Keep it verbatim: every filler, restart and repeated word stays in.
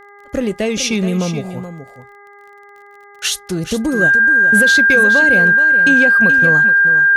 пролетающую мимо муху. «Что это было?» — зашипел Вариан, и я хмыкнула.